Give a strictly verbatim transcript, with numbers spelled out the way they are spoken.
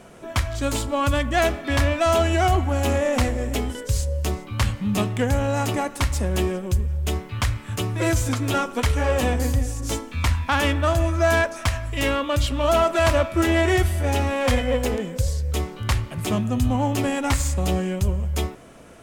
Just wanna get below your waist, but girl, I got to tell you, this is not the case. I know that you're much more than a pretty face, and from the moment I saw you,